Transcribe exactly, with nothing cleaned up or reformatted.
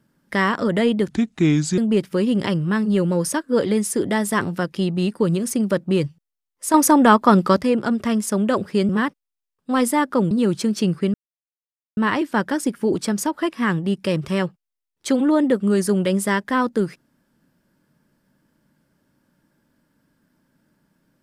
Cá ở đây được thiết kế riêng biệt với hình ảnh mang nhiều màu sắc gợi lên sự đa dạng và kỳ bí của những sinh vật biển. Song song đó còn có thêm âm thanh sống động khiến mát. Ngoài ra cổng nhiều chương trình khuyến mãi và các dịch vụ chăm sóc khách hàng đi kèm theo. Chúng luôn được người dùng đánh giá cao từ